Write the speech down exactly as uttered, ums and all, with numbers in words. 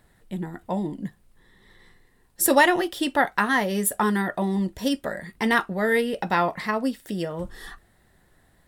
in our own. So why don't we keep our eyes on our own paper and not worry about how we feel